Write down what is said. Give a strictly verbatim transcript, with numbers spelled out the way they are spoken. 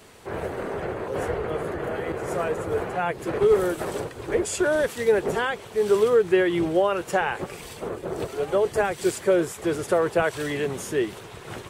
Decides to attack to leeward. Make sure if you're going to tack into leeward there, you want to tack. Now, don't tack just because there's a starboard tacker you didn't see.